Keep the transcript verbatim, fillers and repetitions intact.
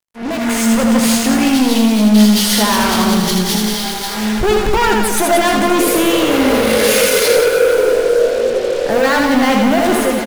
mixed with the stream sound. Reports of an ugly scene around the magnificent